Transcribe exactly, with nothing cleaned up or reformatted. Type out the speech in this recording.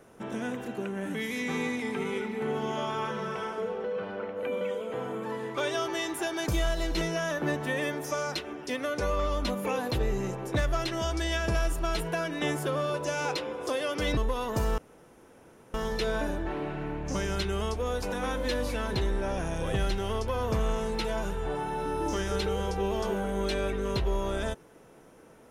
Oh, you mean say me can't live the life me dream for? You don't know my five feet. Never know me a last man standing soldier. Oh, you mean about hunger? Oh, you know about starvation in life? Oh, you know about hunger? Oh, you know about, oh, you know about